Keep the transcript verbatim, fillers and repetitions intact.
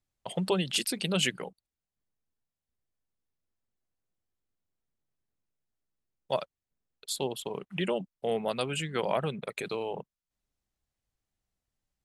本当に実技の授業は、そうそう、理論を学ぶ授業はあるんだけど、